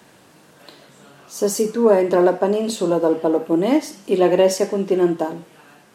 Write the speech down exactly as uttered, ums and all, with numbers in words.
Se situa entre la península del Peloponès i la Grècia continental.